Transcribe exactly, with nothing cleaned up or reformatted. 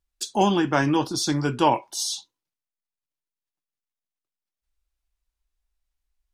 only by noticing the dots.